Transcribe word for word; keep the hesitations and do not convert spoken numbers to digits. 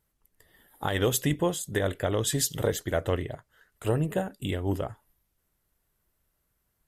Hay dos tipos de alcalosis respiratoria: crónica y aguda.